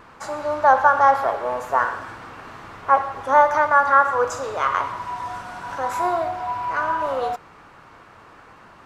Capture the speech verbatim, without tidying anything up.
轻轻地放在水面上，它你可以看到它浮起来。可是当你